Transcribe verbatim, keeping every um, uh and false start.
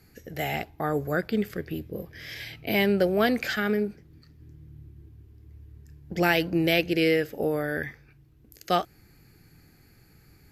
that are working for people. And the one common like negative or thought